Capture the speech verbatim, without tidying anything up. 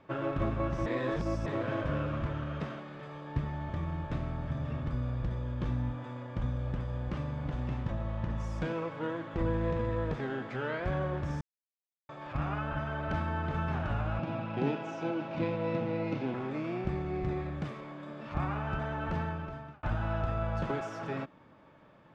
Silver glitter dress. It's okay to leave. Twisting.